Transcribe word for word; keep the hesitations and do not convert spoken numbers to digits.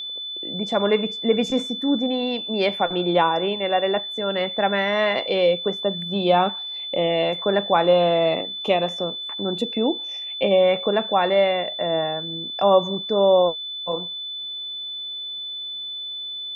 diciamo, le, vic- le vicissitudini mie familiari nella relazione tra me e questa zia, eh, con la quale, che adesso non c'è più, e con la quale ehm, ho avuto